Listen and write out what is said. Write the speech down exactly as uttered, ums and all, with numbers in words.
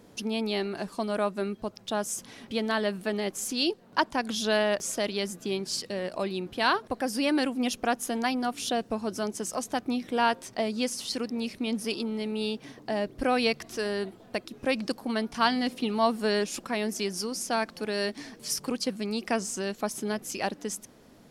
tchnieniem honorowym podczas Biennale w Wenecji, a także serię zdjęć Olimpia. Pokazujemy również prace najnowsze, pochodzące z ostatnich lat. Jest wśród nich między innymi projekt, taki projekt dokumentalny, filmowy Szukając Jezusa, który w skrócie wynika z fascynacji artystki